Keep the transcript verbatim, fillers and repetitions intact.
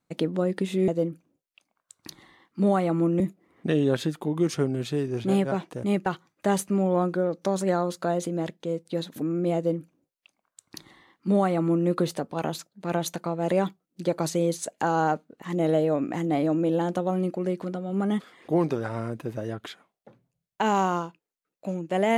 Sekin voi kysyä mua ja mun nyt. Niin, ja sitten kun kysyy, niin siitä se niinpä, lähtee. Niinpä. Tästä mulla on kyllä tosi hauska esimerkki, että jos mietin mua ja mun nykyistä paras, parasta kaveria, joka siis ää, hänellä ei ole, hän ei ole millään tavalla niin kuin liikuntavammainen. Kuuntelehan hän tätä jaksoa? Ää, kuuntelee.